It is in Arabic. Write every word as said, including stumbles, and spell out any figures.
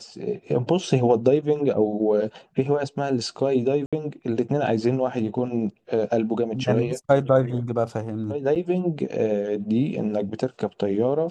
بص، هو الدايفنج او في هوايه اسمها السكاي دايفنج، الاتنين عايزين واحد يكون آه، قلبه جامد يعني ايه شويه. سكاي دايفنج بقى؟ فهمني. السكاي دايفنج آه، دي انك بتركب طياره